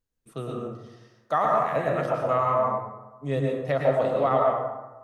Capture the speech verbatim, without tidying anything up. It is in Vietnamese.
phương. Có thể là nó không ngon, nhưng theo khẩu vị của ông